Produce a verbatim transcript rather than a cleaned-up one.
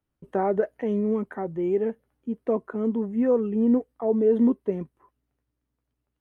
Sentada em uma cadeira e tocando violino ao mesmo tempo.